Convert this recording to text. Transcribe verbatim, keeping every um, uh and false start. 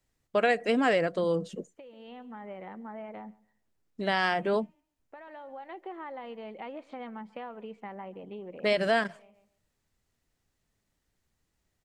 Correcto, es madera todo eso. Sí, madera, madera. Claro, Pero lo bueno es que es al aire, ahí hace demasiado brisa al aire libre. ¿verdad? Entonces,